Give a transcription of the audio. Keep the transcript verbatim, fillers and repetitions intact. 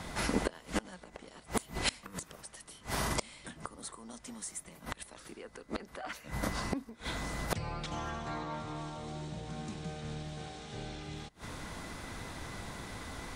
Dai, non arrabbiarti. Spostati. Conosco un ottimo sistema per farti riaddormentare.